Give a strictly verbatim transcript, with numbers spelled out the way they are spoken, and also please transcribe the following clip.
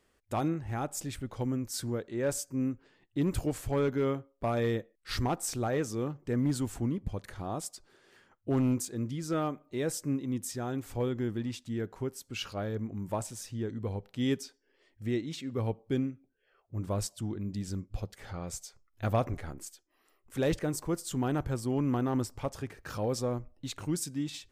Dann herzlich willkommen zur ersten Intro-Folge bei Schmatz leise, der Misophonie-Podcast. Und in dieser ersten initialen Folge will ich dir kurz beschreiben, um was es hier überhaupt geht, wer ich überhaupt bin und was du in diesem Podcast erwarten kannst. Vielleicht ganz kurz zu meiner Person. Mein Name ist Patrick Krauser. Ich grüße dich